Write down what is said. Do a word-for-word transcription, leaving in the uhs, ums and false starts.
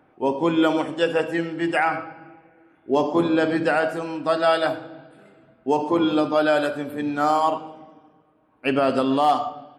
وكل محدثة بدعة وكل بدعة ضلالة وكل ضلالة في النار. عباد الله،